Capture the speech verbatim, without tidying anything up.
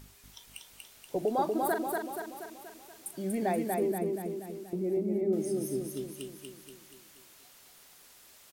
Okpomọkụ iri na ise gụnyere mmiri ozuzo.